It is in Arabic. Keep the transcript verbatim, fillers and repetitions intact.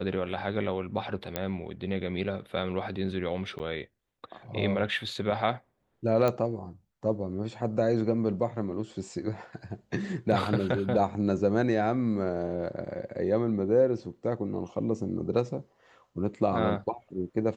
بدري ولا حاجة، لو البحر تمام والدنيا جميلة فاهم، الواحد ينزل يعوم شوية. ايه اه. مالكش في السباحة؟ لا لا طبعا. طبعا مفيش حد عايش جنب البحر ملوش في السباحة. ده احنا ده احنا زمان يا عم، آه، ايام المدارس وبتاع كنا نخلص المدرسة ونطلع على اه. البحر وكده.